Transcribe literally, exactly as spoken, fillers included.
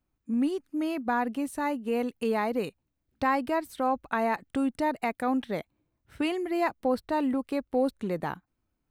ᱢᱤᱫ ᱢᱮ ᱵᱟᱨᱜᱮᱥᱟᱭ ᱜᱮᱞ ᱮᱭᱟᱭ ᱨᱮ, ᱴᱟᱭᱜᱟᱨ ᱥᱨᱚᱯ ᱟᱭᱟᱜ ᱴᱩᱭᱴᱟᱨ ᱮᱠᱟᱣᱩᱱᱴ ᱨᱮ ᱯᱷᱤᱞᱢ ᱨᱮᱭᱟᱜ ᱯᱳᱥᱴᱟᱨ ᱞᱩᱠ ᱮ ᱯᱳᱥᱴ ᱞᱮᱫᱟ ᱾